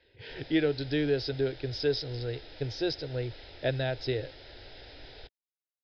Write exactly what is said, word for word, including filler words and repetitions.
you know, to do this and do it consistently, consistently, and that's it.